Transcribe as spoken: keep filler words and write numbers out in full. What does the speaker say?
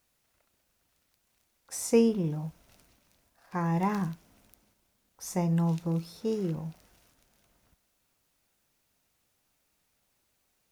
ξύλο, χαρά, ξενοδοχείο.